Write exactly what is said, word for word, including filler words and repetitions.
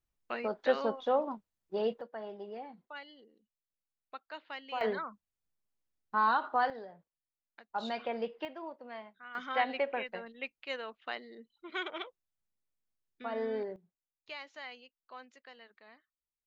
वही सोचो तो। सोचो, यही तो पहेली है। फल। पक्का फल ही है फल। ना? हाँ फल। अब मैं अच्छा। क्या लिख के दूं तुम्हें हाँ हाँ, स्टैम्प लिख पेपर के पे? दो, लिख के दो, फल। हम्म। फल। कैसा है ये, कौन से कलर का है?